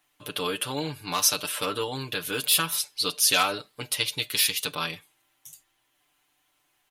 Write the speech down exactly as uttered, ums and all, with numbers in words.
Bedeutung maß er der Förderung der Wirtschafts-, Sozial- und Technikgeschichte bei.